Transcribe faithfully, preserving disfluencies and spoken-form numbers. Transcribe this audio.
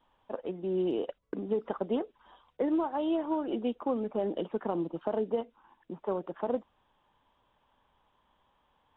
اللي للتقديم. المعايير هو اللي يكون مثلا الفكرة متفردة، مستوى تفرد